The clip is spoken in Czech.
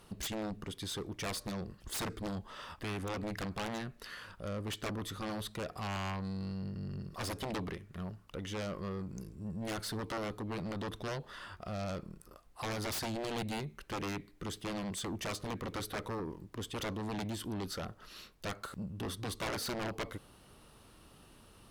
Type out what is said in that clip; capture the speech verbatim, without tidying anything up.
Přímo prostě se účastnil v srpnu té volební kampaně ve štábu Cichanovské a, a zatím dobrý. Jo. Takže nějak se ho to jakoby nedotklo, ale zase jiní lidi, kteří prostě jenom se účastnili protestu jako prostě řadoví lidi z ulice, tak dostali se naopak